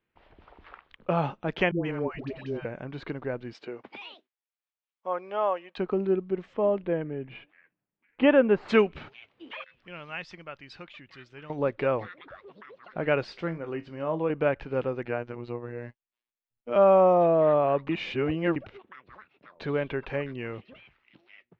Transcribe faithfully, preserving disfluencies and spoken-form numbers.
Oh, I can't even wait to do that. I'm just gonna grab these two. Oh no, you took a little bit of fall damage. Get in the soup! You know, the nice thing about these hook shoots is they don't let go. I got a string that leads me all the way back to that other guy that was over here. Oh, I'll be shooting you to entertain you.